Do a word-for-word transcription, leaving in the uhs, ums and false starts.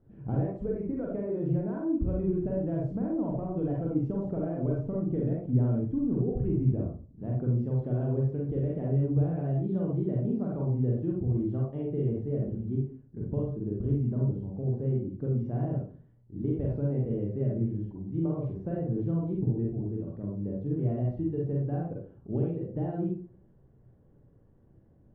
À l'actualité locale et régionale, premier bulletin de la semaine, on parle de la commission scolaire Western Québec qui a un tout nouveau président. La commission scolaire Western Québec avait ouvert à la mi-janvier la mise en candidature pour les gens intéressés à briguer le poste de président de son conseil des commissaires. Les personnes intéressées avaient jusqu'au dimanche seize janvier pour déposer leur candidature et à la suite de cette date, Wayne Daly